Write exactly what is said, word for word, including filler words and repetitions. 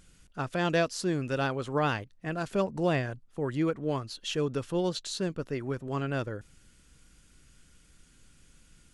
I found out soon that I was right, and I felt glad, for you at once showed the fullest sympathy with one another.